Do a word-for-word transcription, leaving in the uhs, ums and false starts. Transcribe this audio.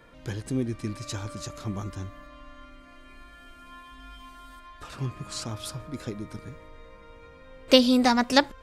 पहले तो मेरे दिल से चाहते जख्म बांधन, पर उनमें कुछ साफ साफ दिखाई देता है। ते हिंदा मतलब